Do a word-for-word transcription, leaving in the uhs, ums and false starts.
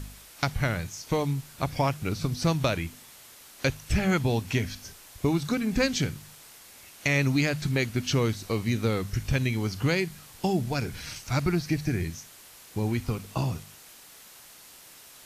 our parents, from our partners, from somebody, a terrible gift, but with good intention. And we had to make the choice of either pretending it was great, oh, what a fabulous gift it is. Well, we thought, oh,